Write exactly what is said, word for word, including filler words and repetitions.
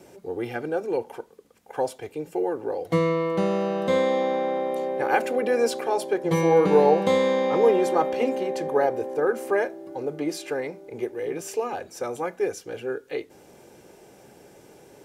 where we have another little cr cross-picking forward roll. Now after we do this cross-picking forward roll, I'm going to use my pinky to grab the third fret on the B string and get ready to slide. Sounds like this, measure eight.